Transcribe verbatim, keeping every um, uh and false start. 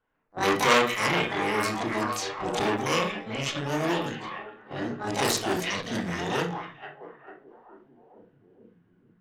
Ale tak, áno, prerazíkovať pokolbe musíme urobiť. Otázka je v akej miere